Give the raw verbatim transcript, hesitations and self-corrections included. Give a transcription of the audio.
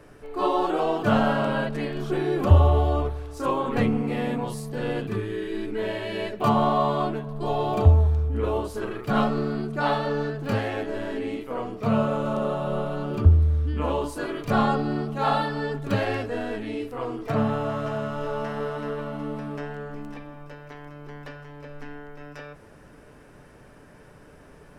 Går och där till sju år, så länge måste du med barnet gå. Blåser kallt, kallt väder ifrån sjön. Blåser kallt, kallt väder ifrån sjön.